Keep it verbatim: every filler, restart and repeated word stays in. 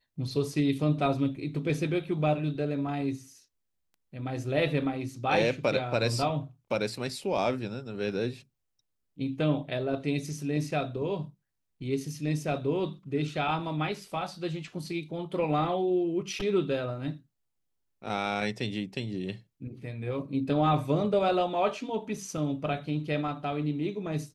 Como se fosse fantasma. E tu percebeu que o barulho dela é mais, é mais leve, é mais É, baixo que pare- a parece, Vandal? parece mais suave, né? Na verdade. Então, ela tem esse silenciador, e esse silenciador deixa a arma mais fácil da gente conseguir controlar o, o tiro dela, né? Ah, entendi, entendi. Entendeu? Então a Vandal ela é uma ótima opção para quem quer matar o inimigo, mas